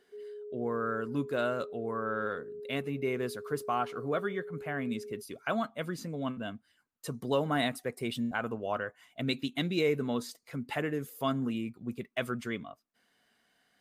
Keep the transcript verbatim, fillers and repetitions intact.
or Luka or Anthony Davis or Chris Bosh or whoever you're comparing these kids to. I want every single one of them to blow my expectations out of the water and make the N B A the most competitive, fun league we could ever dream of.